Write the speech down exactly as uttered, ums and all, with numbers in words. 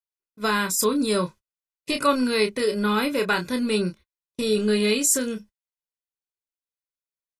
và số nhiều. Khi con người tự nói về bản thân mình, thì người ấy xưng